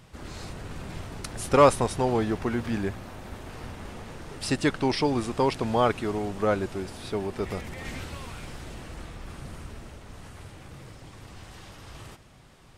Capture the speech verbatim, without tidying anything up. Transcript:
Страстно снова ее полюбили. Все те, кто ушел из-за того, что маркеру убрали, то есть все вот это.